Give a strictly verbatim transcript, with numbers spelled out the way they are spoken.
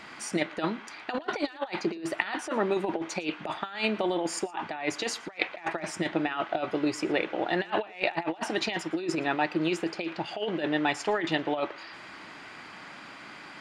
snipped them. And one thing I like to do is add some removable tape behind the little slot dies just right after I snip them out of the Lucy label. And that way I have less of a chance of losing them. I can use the tape to hold them in my storage envelope.